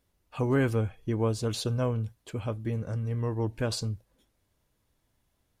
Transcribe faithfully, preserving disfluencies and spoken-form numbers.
However, he was also known to have been an immoral person.